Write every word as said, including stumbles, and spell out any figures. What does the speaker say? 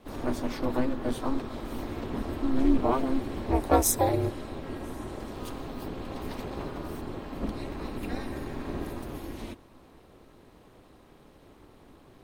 Essa chuva aí, pessoal. Vamos embora, não consegue.